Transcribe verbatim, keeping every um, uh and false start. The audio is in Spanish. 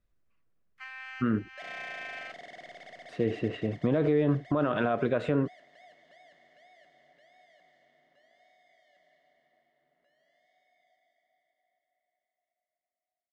Mm, sí, sí, sí. Mirá qué bien. Bueno, en la aplicación.